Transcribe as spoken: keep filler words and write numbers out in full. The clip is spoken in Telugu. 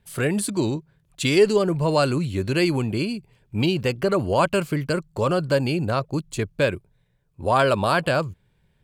ఫ్రెండ్స్కు చేదు అనుభవాలు ఎదురై ఉండి, మీ దగ్గర వాటర్ ఫిల్టర్ కొనొద్దని నాకు చెప్పారు. వాళ్ళ మాట